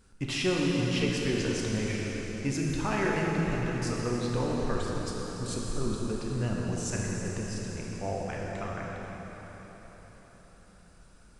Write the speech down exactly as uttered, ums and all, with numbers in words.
It showed, in Shakespeare's estimation, his entire independence of those dull persons who supposed that in them was centered the destiny of all mankind.